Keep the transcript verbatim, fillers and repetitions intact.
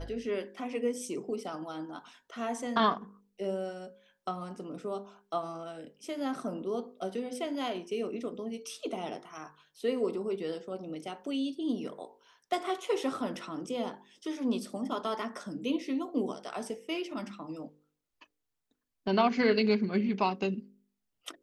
就是它是跟洗护相关的。它现嗯。呃，呃，怎么说？呃，现在很多呃，就是现在已经有一种东西替代了它，所以我就会觉得说你们家不一定有，但它确实很常见，就是你从小到大肯定是用过的，而且非常常用。难道是那个什么浴霸灯？